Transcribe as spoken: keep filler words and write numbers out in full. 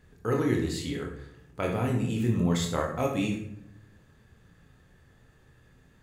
earlier this year by buying the Even More Start Uppy